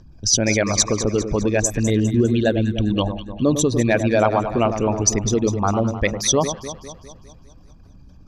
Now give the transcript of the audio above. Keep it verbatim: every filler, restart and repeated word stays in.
persone che hanno ascoltato il podcast nel duemilaventuno. Non so se ne arriverà qualcun altro con questo episodio, ma non penso.